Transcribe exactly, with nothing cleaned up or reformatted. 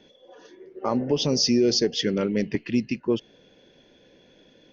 Ambos han sido excepcionalmente críticos.